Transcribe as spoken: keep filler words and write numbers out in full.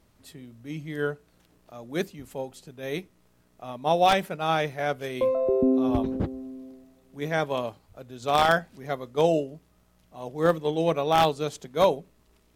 to be here uh, with you folks today. Uh, my wife and I have a um, we have a, a desire, we have a goal uh, wherever the Lord allows us to go.